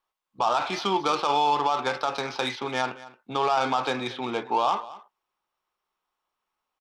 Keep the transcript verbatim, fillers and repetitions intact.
Badakizu gauza gogor bat gertatzen zaizunean nola ematen dizun lekua?